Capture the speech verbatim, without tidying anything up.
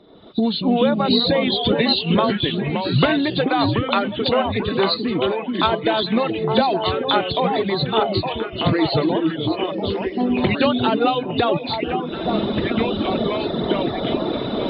Whosoever says to this mountain, be lifted up and thrown into the sea, and does not doubt at all in his heart, praise the Lord. We don't allow doubt.